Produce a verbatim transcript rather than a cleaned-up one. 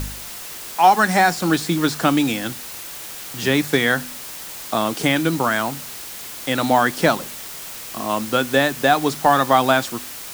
Auburn has some receivers coming in. Jay Fair, um, Camden Brown, and Amari Kelly. Um, but that, that was part of our last re